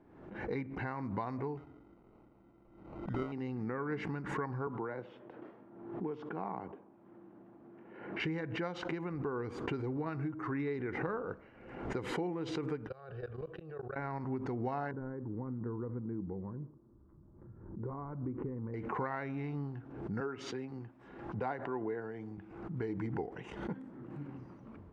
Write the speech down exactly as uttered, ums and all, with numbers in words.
eight pound bundle, gaining nourishment from her breast, was God. She had just given birth to the one who created her, the fullness of the Godhead looking around with the wide-eyed wonder of a newborn. God became a crying, nursing, diaper-wearing baby boy.